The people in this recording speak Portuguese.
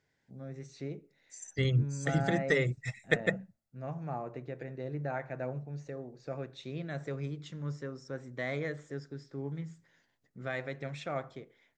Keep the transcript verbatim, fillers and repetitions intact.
não existir, Sim, sempre tem. mas é normal, tem que aprender a lidar, cada um com seu, sua rotina, seu ritmo, seus, suas ideias, seus costumes, vai, vai ter um choque.